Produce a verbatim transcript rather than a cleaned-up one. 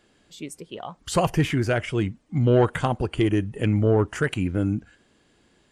tissues to heal. Soft tissue is actually more complicated and more tricky than